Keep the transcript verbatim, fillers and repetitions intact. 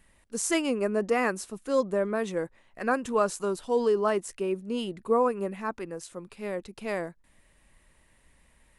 The singing and the dance fulfilled their measure, and unto us those holy lights gave need, growing in happiness from care to care.